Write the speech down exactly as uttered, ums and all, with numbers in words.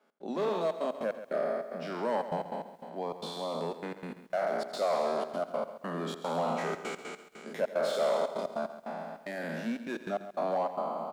Little known uh, Jerome was one of the leading Catholic scholars. Now, remember, there's only one church, the Catholic scholars, and he did not want